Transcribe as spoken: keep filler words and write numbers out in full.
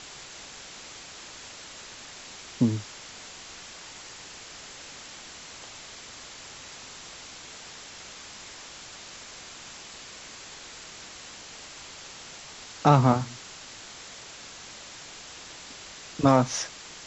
Hum. Aham. Nossa.